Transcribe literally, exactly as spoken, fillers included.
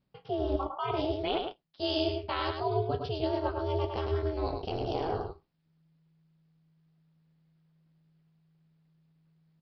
que parece que está con un cuchillo debajo de la cama. No, qué miedo.